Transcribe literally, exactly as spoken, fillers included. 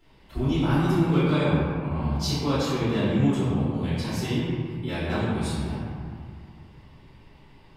돈이 많이 드는 걸까요? 어, 치과 치료에 대한 유무 정보 오늘 자세히 이야기 나눠보겠습니다.